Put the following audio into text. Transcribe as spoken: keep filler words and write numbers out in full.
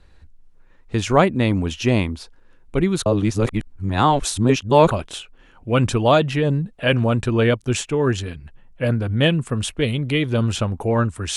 His right name was James, but he was always like mouth smished lockets, one to lodge in and one to lay up the stores in, and the men from Spain gave them some corn for